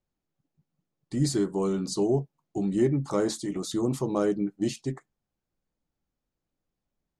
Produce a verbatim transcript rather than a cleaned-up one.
Diese wollen so um jeden Preis die Illusion vermeiden, wichtig